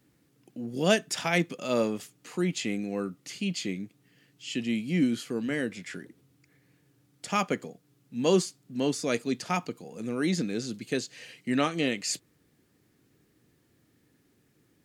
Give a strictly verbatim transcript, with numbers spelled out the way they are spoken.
what type of preaching or teaching should you use for a marriage retreat? Topical. Most most likely topical. And the reason is, is because you're not going to expect